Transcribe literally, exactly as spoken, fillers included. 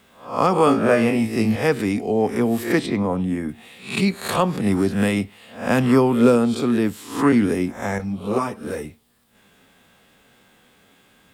I won't lay anything heavy or ill-fitting on you. Keep company with me, and you'll learn to live freely and lightly.